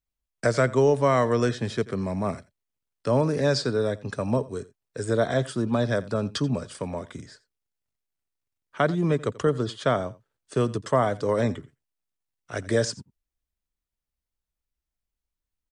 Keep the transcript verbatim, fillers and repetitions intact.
As I go over our relationship in my mind, the only answer that I can come up with is that I actually might have done too much for Marquise. How do you make a privileged child feel deprived or angry? I guess